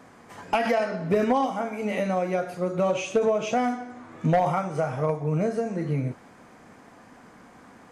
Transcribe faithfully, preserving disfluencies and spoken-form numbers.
اگر به ما هم این عنایت رو داشته باشن ما هم زهراگونه زندگی می‌کنیم.